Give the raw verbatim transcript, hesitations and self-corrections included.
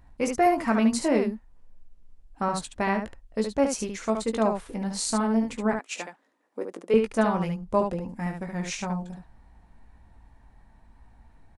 "Is Ben coming too?" asked Bab, as Betty trotted off in a silent rapture, with the big darling bobbing over her shoulder.